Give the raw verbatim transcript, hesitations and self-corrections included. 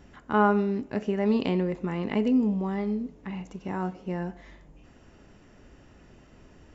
um okay, let me end with mine. I think one I have to get out of here